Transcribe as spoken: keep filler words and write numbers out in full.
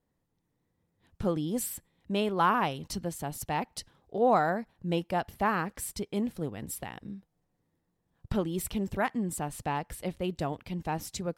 Police may lie to the suspect or make up facts to influence them. Police can threaten suspects if they don't confess to a